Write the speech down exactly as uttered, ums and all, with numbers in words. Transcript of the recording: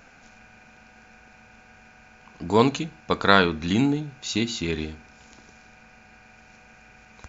гонки по краю длинной все серии